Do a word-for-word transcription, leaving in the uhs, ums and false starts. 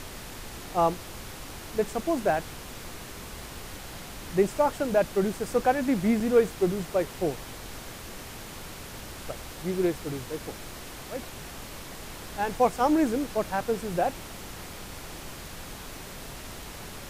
Um, let's suppose that the instruction that produces, so currently V zero is produced by four, sorry, V zero is produced by four, right? And for some reason what happens is that